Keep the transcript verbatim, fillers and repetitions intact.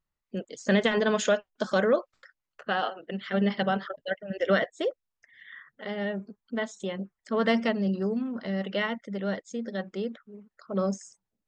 السنة دي عندنا مشروع التخرج، فبنحاول ان احنا بقى نحضر من دلوقتي. آه، بس يعني هو ده كان اليوم. آه، رجعت دلوقتي اتغديت وخلاص.